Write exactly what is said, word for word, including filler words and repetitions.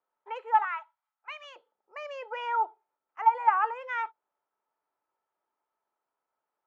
นี่คืออะไรไม่มีไม่มีวิวอะไรเลยเหรอหรือยังไง